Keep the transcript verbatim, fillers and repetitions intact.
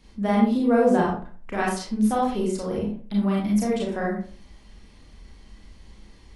Then he rose up, dressed himself hastily, and went in search of her.